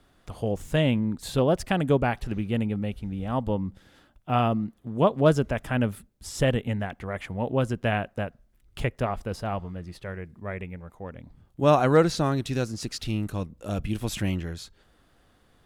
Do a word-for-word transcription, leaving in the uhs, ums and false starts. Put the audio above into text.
the whole thing. So let's kind of go back to the beginning of making the album. Um, what was it that kind of set it in that direction? What was it that that kicked off this album as you started writing and recording? Well, I wrote a song in two thousand sixteen called uh, Beautiful Strangers.